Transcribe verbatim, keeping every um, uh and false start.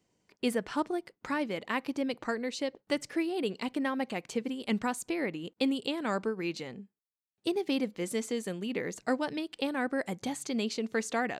is a public-private academic partnership that's creating economic activity and prosperity in the Ann Arbor region. Innovative businesses and leaders are what make Ann Arbor a destination for startups